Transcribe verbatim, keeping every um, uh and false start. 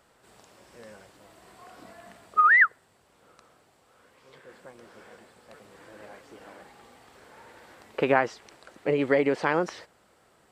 Okay guys, any radio silence?